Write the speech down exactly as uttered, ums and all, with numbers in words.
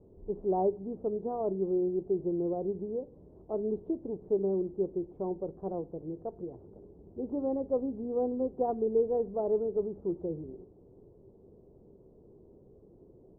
इस लायक भी समझा और ये ये पे जिम्मेवारी दी है और निश्चित रूप से मैं उनकी अपेक्षाओं पर खरा उतरने का प्रयास करूँ। देखिए, मैंने कभी जीवन में क्या मिलेगा इस बारे में कभी सोचा ही नहीं।